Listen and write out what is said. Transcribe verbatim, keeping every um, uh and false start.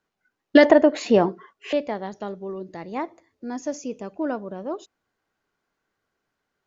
La traducció, feta des del voluntariat, necessita col·laboradors